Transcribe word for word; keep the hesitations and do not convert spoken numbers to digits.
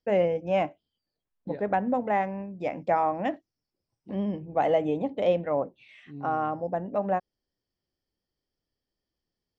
về nha. Một dạ. cái bánh bông lan dạng tròn á. Ừ, vậy là dễ nhất cho em rồi. Ừ. À, một bánh bông lan